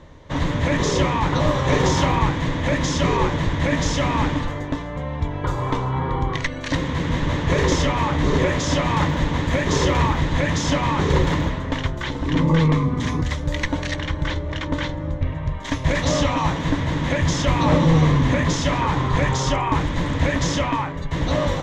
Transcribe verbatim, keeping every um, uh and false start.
Headshot! Headshot! Headshot! Headshot! Headshot! Headshot! Headshot! Headshot! Headshot! Headshot! Headshot! Headshot! Headshot!